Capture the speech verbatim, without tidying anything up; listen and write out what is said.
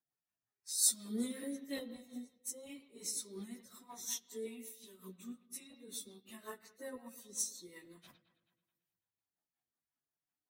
Son irritabilité et son étrangeté firent douter de son caractère officiel.